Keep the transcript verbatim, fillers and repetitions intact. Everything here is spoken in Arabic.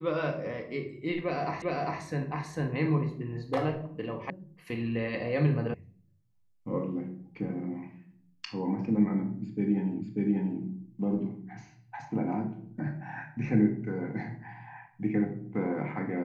بقى آه، ايه إيه بقى أح- بقى احسن احسن ميموريز بالنسبه لك لو حاجه في ال- ايام المدرسه؟ هقول لك. آه، هو مثلا انا بالنسبه لي يعني بالنسبه لي يعني برضه حس حس الالعاب دي كانت آه، دي كانت آه، حاجه